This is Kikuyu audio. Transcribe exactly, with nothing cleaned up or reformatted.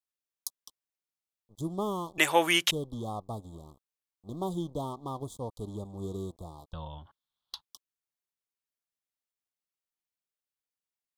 Juma niho weekend yambagia. Ni mahinda ma gucokeria mwiri ngatho.